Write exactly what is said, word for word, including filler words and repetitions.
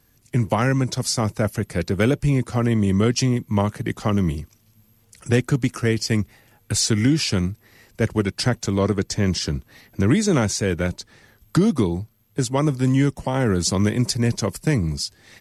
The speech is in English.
environment of South Africa, developing economy, emerging market economy, they could be creating a solution that would attract a lot of attention. And the reason I say that, Google is one of the new acquirers on the Internet of Things.